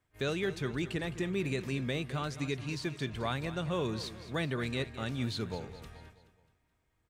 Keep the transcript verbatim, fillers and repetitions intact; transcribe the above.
Failure to reconnect immediately may cause the adhesive to dry in the hose, rendering it unusable.